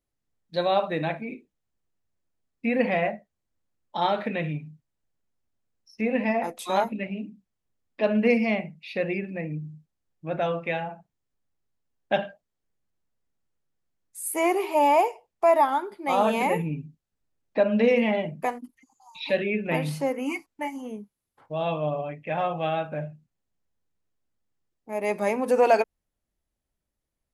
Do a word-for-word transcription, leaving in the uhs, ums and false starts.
जवाब देना कि सिर है आंख नहीं, सिर है अच्छा। आंख नहीं, कंधे हैं शरीर नहीं, बताओ क्या। सिर है पर आंख नहीं आंख है। नहीं, कंधे हैं कंधे हैं शरीर पर नहीं। शरीर नहीं। वाह वाह वाह, क्या बात है। अरे भाई मुझे तो लग